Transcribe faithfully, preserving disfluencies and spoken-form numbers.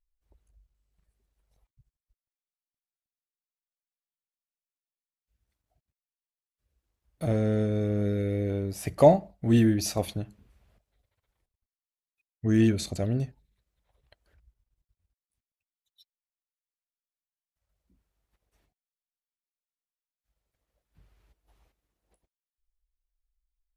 Euh, c'est quand? Oui, oui, oui, ce sera fini. Oui, ce sera terminé.